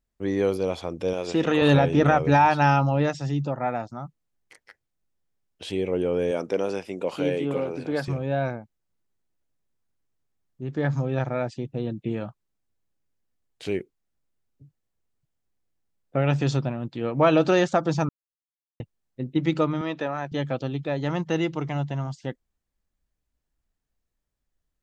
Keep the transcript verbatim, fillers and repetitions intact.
vídeos de las antenas de Sí, rollo de la cinco G y a Tierra veces. plana, movidas así, todo raras, ¿no? Sí, rollo de antenas de cinco Sí, G y tío, cosas de esas, típicas tío. movidas, típicas movidas raras que dice ahí el tío. Sí. Fue gracioso tener un tío. Bueno, el otro día estaba pensando, el típico meme de una tía católica. Ya me enteré por qué no tenemos tía.